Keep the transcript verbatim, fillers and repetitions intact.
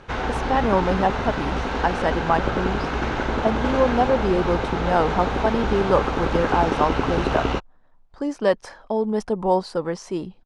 The spaniel may have puppies, I said in my clues, and he will never be able to know how funny they look with their eyes all closed up. Please let old Mister Bolsover see.